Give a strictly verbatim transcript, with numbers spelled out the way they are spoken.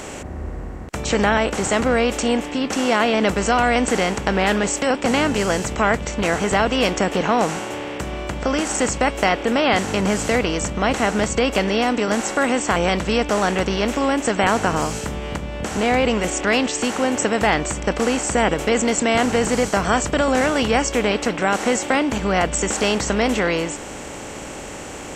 Chennai, December eighteenth P T I. In a bizarre incident, a man mistook an ambulance parked near his Audi and took it home. Police suspect that the man, in his thirties, might have mistaken the ambulance for his high-end vehicle under the influence of alcohol. Narrating the strange sequence of events, the police said a businessman visited the hospital early yesterday to drop his friend who had sustained some injuries.